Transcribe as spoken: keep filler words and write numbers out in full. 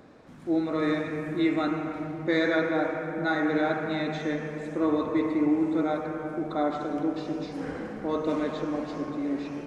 Umro je Ivan Peraga, najvjerojatnije će sprovod biti u utorak u Kaštel Dukšić. O tome ćemo čuti još.